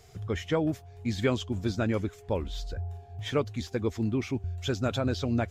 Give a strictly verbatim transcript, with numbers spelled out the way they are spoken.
kościołów i związków wyznaniowych w Polsce. Środki z tego funduszu przeznaczane są na